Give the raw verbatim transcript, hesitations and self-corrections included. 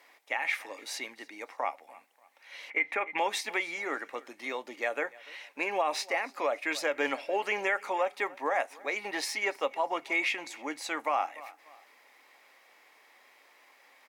Cash flows seemed to be a problem. It took most of a year to put the deal together. Meanwhile, stamp collectors have been holding their collective breath, waiting to see if the publications would survive.